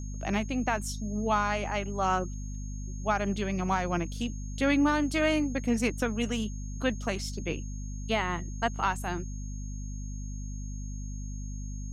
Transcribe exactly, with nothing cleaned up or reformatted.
And I think that's why I love what I'm doing and why I want to keep doing what I'm doing, because it's a really good place to be. Yeah, that's awesome.